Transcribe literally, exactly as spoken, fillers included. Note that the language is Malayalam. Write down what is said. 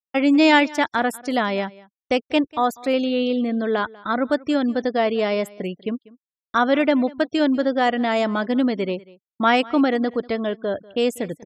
കഴിഞ്ഞയാഴ്ച അറസ്റ്റിലായ തെക്കൻ ഓസ്ട്രേലിയയിൽ നിന്നുള്ള അറുപത്തിയൊൻപതുകാരിയായ സ്ത്രീക്കും അവരുടെ മുപ്പത്തിയൊൻപതുകാരനായ മകനുമെതിരെ മയക്കുമരുന്ന് കുറ്റങ്ങൾക്ക് കേസെടുത്തു.